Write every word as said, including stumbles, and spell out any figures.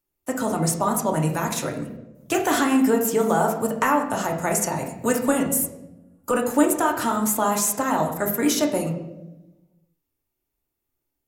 They call them responsible manufacturing. Get the high-end goods you'll love without the high price tag with Quince. Go to quince dot com slash style for free shipping